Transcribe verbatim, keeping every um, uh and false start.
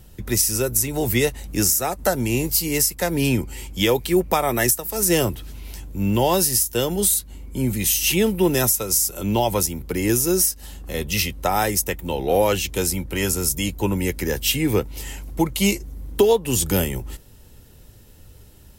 e precisa desenvolver exatamente esse caminho. E é o que o Paraná está fazendo. Nós estamos investindo nessas novas empresas é, digitais, tecnológicas, empresas de economia criativa, porque todos ganham.